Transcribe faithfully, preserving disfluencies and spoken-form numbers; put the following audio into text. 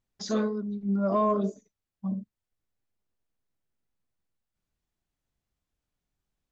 مثلا اه